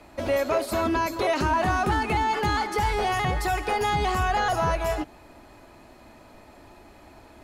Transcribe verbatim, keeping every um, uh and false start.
देव सोना के हारा वागे ना जाइए छोड़ के नहीं हारा वागे।